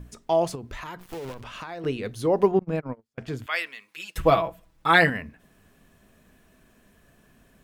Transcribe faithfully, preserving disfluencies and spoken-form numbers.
It's also packed full of highly absorbable minerals such as vitamin B twelve, iron,